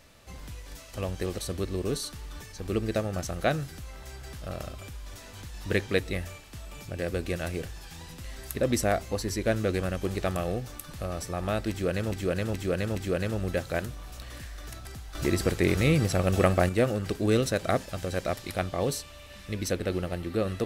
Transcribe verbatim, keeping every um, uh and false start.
long tail tersebut lurus sebelum kita memasangkan uh, brake plate-nya pada bagian akhir. Kita bisa posisikan bagaimanapun kita mau uh, selama tujuannya tujuannya tujuannya tujuannya memudahkan. Jadi seperti ini, misalkan kurang panjang untuk wheel setup atau setup ikan paus, ini bisa kita gunakan juga untuk